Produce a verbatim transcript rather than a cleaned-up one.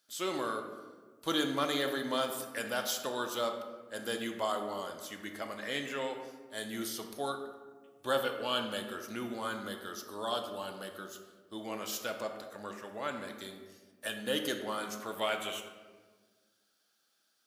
consumer put in money every month and that stores up and then you buy wines. You become an angel and you support brevet winemakers, new winemakers, garage winemakers who want to step up to commercial winemaking, and Naked Wines provides us